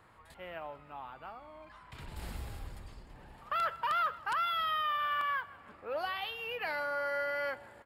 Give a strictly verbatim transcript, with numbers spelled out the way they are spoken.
Hell nah, dog. Later.